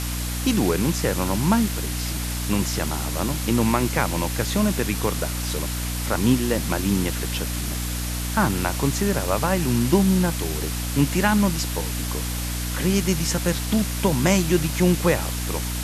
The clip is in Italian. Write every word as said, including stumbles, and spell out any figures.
I due non si erano mai presi, non si amavano e non mancavano occasione per ricordarselo, fra mille maligne frecciatine. Anna considerava Weil un dominatore, un tiranno dispotico. Crede di saper tutto meglio di chiunque altro.